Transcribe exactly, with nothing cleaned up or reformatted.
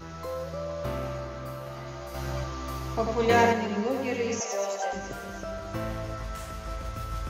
Популярные блогеры и звезды.